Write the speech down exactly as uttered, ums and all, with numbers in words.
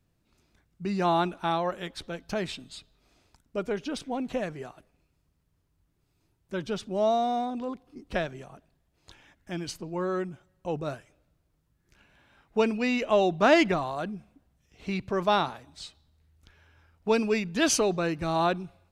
beyond our expectations. But there's just one caveat. There's just one little caveat, and it's the word obey. When we obey God, He provides. When we disobey God,